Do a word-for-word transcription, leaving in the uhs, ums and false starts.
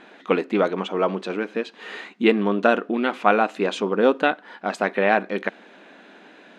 colectiva que hemos hablado muchas veces, y en montar una falacia sobre otra hasta crear el